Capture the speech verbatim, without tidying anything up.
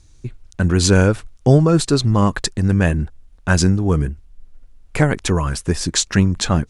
and reserve, almost as marked in the men as in the women, characterized this extreme type.